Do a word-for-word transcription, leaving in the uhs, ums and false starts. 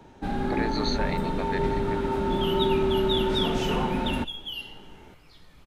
Preso sei, nota verifica.